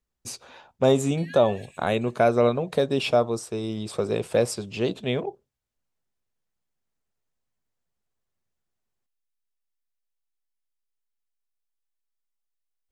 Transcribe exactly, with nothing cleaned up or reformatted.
Mas então, aí no caso ela não quer deixar vocês fazerem festa de jeito nenhum?